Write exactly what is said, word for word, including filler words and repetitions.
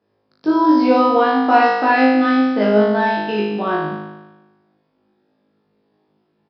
two zero one five five nine seven nine eight one.